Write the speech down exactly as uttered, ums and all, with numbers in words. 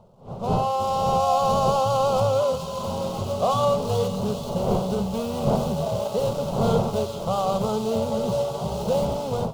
All nature seems to be in perfect harmony. Sing with